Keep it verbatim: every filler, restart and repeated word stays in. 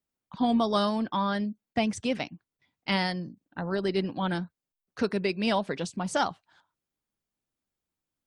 home alone on Thanksgiving, and I really didn't want to cook a big meal for just myself.